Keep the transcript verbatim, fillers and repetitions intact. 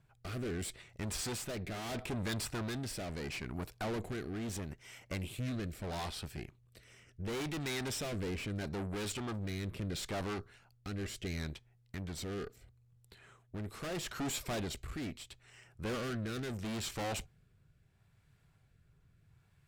Others insist that God convinced them into salvation with eloquent reason and human philosophy. They demand a salvation that the wisdom of man can discover, understand, and deserve. When Christ crucified is preached, there are none of these false